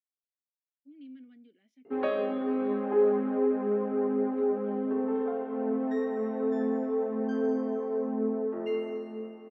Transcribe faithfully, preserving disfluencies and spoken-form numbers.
พรุ่งนี้มันวันหยุดราชการ